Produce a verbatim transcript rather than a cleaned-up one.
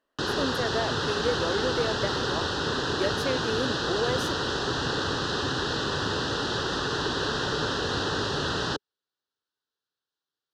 손자가 그 일에 연루되었다 하여 며칠 뒤인 오월 십